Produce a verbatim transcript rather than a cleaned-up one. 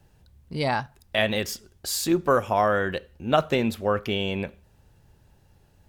Yeah. And it's super hard. Nothing's working.